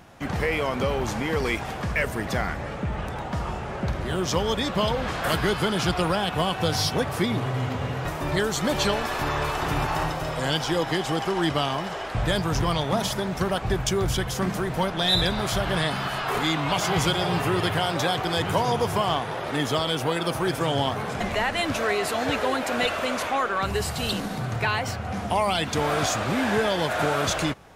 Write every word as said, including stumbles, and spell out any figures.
You pay on those nearly every time. Here's Oladipo. A good finish at the rack off the slick feed. Here's Mitchell. And it's Jokic with the rebound. Denver's going to less than productive two of six from three-point land in the second half. He muscles it in through the contact, and they call the foul. And he's on his way to the free throw line. And that injury is only going to make things harder on this team. Guys? All right, Doris. We will, of course, keep